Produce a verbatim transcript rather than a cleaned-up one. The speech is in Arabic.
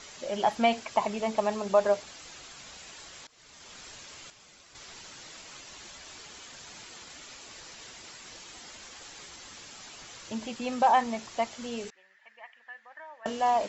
الاسماك تحديدا كمان من بره. انتي تيم بقى انك تاكلي، بتحبي اكل طيب بره ولا